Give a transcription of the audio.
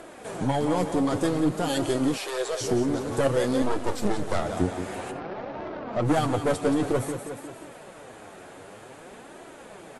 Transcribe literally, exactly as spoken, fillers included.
ma un'ottima tenuta anche in discesa su terreni molto accidentati. Abbiamo questo micro